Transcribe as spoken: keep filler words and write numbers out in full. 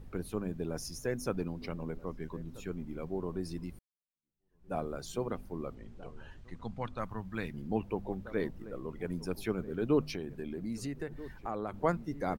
persone dell'assistenza denunciano le proprie condizioni di lavoro resi difficili dal sovraffollamento, che comporta problemi molto concreti, dall'organizzazione delle docce e delle visite alla quantità